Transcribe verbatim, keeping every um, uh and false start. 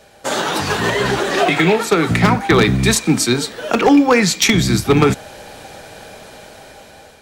He can also calculate distances and always chooses the most